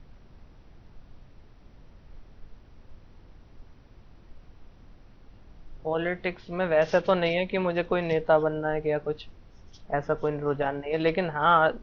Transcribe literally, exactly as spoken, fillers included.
politics में वैसे तो नहीं है कि मुझे कोई नेता बनना है या कुछ, ऐसा कोई रुझान नहीं है, लेकिन हाँ